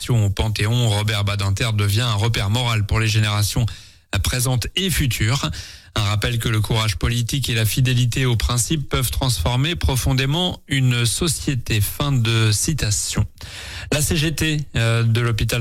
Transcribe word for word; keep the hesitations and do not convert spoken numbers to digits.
Au Panthéon, Robert Badinter devient un repère moral pour les générations présentes et futures. Un rappel que le courage politique et la fidélité aux principes peuvent transformer profondément une société. Fin de citation. La C G T de l'hôpital